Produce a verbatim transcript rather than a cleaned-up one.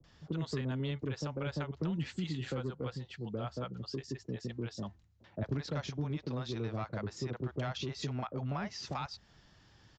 Eu não sei, na minha impressão parece algo tão difícil de fazer o paciente mudar, sabe? Não sei se vocês têm essa impressão. É por isso que eu acho bonito o lance de levar a cabeceira, porque eu acho esse o mais fácil.